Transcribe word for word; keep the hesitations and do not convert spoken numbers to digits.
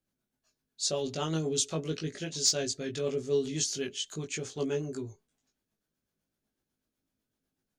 Saldana was publicly criticized by Dorival Jurisic, coach of Flamengo.